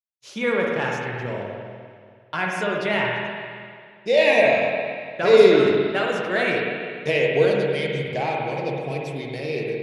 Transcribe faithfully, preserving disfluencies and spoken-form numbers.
Here with Pastor Joel. I'm so jacked. Yeah. That, hey. was, that was great. Hey, we're in the name of God. One of the points we made